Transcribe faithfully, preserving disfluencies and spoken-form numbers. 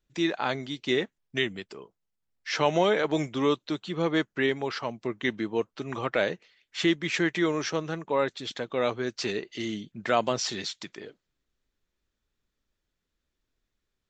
তীর আঙ্গিকে নির্মিত। সময় এবং দূরত্ব কিভাবে প্রেম ও সম্পর্কের বিবর্তন ঘটায় সেই বিষয়টি অনুসন্ধান করার চেষ্টা করা হয়েছে এই ড্রামা সিরিজটিতে।